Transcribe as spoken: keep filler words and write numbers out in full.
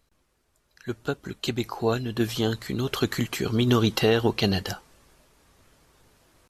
Le peuple québécois ne devient qu'une autre culture minoritaire au Canada.